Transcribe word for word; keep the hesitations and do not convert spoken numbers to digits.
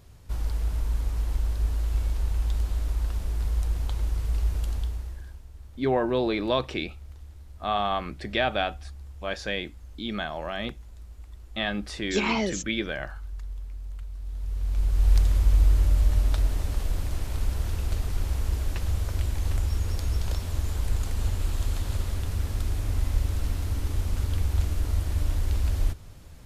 You are really lucky um, to get that, let's say, email, right? And to yes. to be there.